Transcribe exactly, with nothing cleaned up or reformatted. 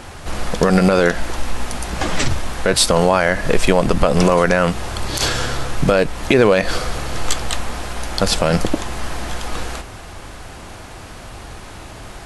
run another redstone wire if you want the button lower down. But either way, that's fine.